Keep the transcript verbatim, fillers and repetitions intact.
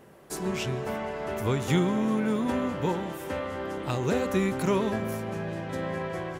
Служив твою любов, але ти кров